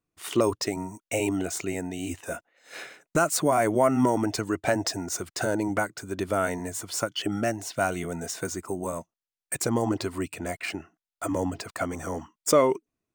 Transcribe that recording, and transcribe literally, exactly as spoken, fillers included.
floating aimlessly in the ether. That's why one moment of repentance, of turning back to the divine, is of such immense value in this physical world. It's a moment of reconnection, a moment of coming home. So,